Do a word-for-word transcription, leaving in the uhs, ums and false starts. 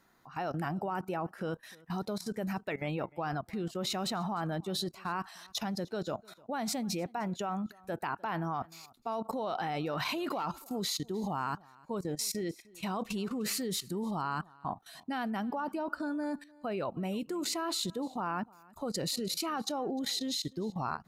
还有南瓜雕刻，然后都是跟他本人有关哦。譬如说肖像画呢，就是他穿着各种万圣节扮装的打扮哦，包括呃有黑寡妇史都华，或者是调皮护士史都华哦。那南瓜雕刻呢，会有梅杜莎史都华，或者是下咒巫师史都华。